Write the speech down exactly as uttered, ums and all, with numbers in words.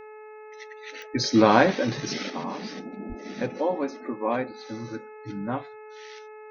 His life and his past had always provided him with enough